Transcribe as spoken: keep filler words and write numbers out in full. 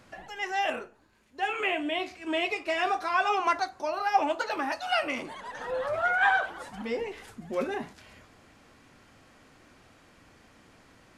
එතනේ sir. දැන් මේ මේ මේකේ කෑම කාලම මට කොලරාව හොඳටම හැදුණානේ. මේ බොල